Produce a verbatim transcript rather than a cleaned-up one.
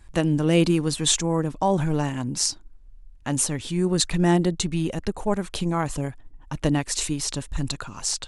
Then the lady was restored of all her lands, and Sir Hugh was commanded to be at the court of King Arthur at the next feast of Pentecost.